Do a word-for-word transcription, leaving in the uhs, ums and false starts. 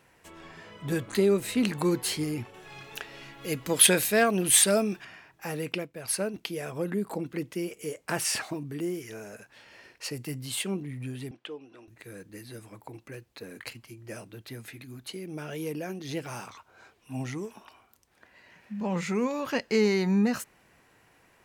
de Théophile Gautier. Et pour ce faire, nous sommes avec la personne qui a relu, complété et assemblé euh, cette édition du deuxième tome donc, euh, des œuvres complètes euh, critiques d'art de Théophile Gautier, Marie-Hélène Girard. Bonjour. Bonjour et merci.